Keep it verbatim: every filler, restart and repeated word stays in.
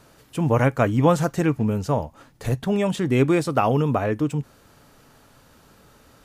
좀 뭐랄까 이번 사태를 보면서 대통령실 내부에서 나오는 말도 좀